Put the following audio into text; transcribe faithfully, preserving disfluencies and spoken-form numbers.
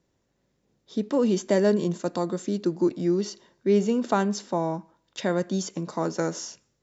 he put his talent in photography to good use raising funds for charities and causes